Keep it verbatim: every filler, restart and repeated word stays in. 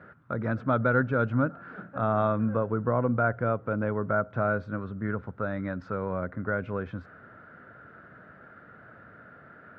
against my better judgment. Um, but we brought them back up, and they were baptized, and it was a beautiful thing. And so uh, congratulations.